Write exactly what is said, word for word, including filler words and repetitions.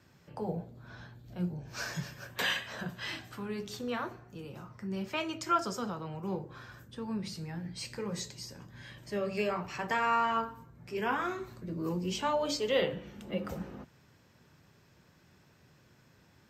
고 아이고 불을 켜면 이래요. 근데 팬이 틀어져서 자동으로 조금 있으면 시끄러울 수도 있어요. 그래서 여기가 바닥이랑 그리고 여기 샤워실을 아이고